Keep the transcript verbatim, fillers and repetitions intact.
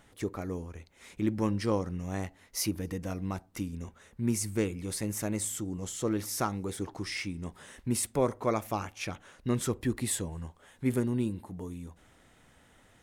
Dio calore, il buongiorno, eh, si vede dal mattino. Mi sveglio senza nessuno, solo il sangue sul cuscino. Mi sporco la faccia, non so più chi sono. Vivo in un incubo io.